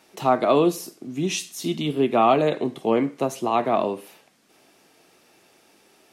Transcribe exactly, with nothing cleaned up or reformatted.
Tagaus wischt sie die Regale und räumt das Lager auf.